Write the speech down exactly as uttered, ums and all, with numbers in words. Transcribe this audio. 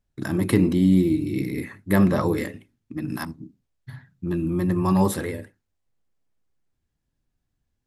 الأماكن دي جامدة أوي يعني، من من من المناظر يعني.